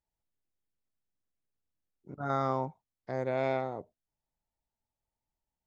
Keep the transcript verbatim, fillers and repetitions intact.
Não, era